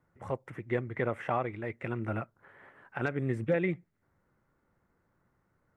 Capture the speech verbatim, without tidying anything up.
خط في الجنب كده في شعري، لا الكلام ده لا. انا بالنسبه لي